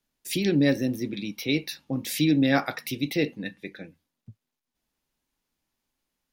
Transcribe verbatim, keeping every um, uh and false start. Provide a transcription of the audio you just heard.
viel mehr Sensibilität und viel mehr Aktivitäten entwickeln.